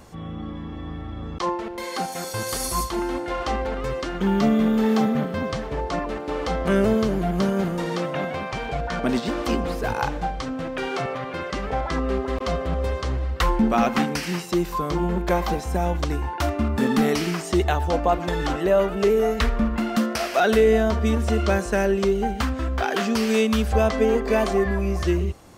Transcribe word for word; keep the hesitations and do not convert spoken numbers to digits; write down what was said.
Mane jiteuza Pas vindi c'est femme qui a fait ça vle même les lycées avant pas bien ni l'ouvler Parler en pile c'est pas salier pas jouer ni frapper écraser briser